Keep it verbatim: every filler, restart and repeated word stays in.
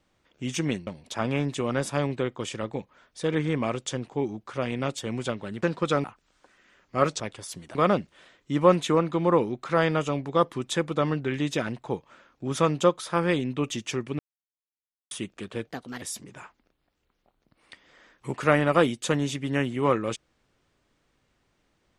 이주민, 장애인 지원에 사용될 것이라고 세르히 마르첸코 우크라이나 재무장관이 펜코장 마르첸 밝혔습니다. 장관은 이번 지원금으로 우크라이나 정부가 부채 부담을 늘리지 않고 우선적 사회 인도 지출분을 할 수 있게 됐다고 말했습니다. 우크라이나가 이천이십이 년 이월 러시아